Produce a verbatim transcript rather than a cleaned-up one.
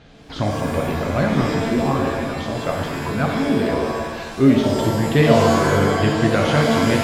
Les commerçants ne sont pas des malvoyants, bien sûr, hein. Les commerçants, ça reste des commerçants, mais euh, eux, ils sont tributaires euh, des prix d'achat qui mettent